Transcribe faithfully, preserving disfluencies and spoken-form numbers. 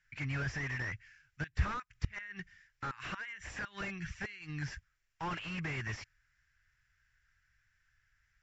in U S A Today. The top ten uh, highest selling things on eBay this year.